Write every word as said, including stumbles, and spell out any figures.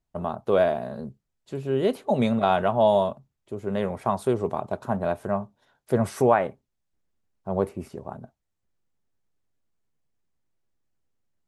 嘛，对，就是也挺有名的，然后就是那种上岁数吧，他看起来非常非常帅，啊，我挺喜欢的。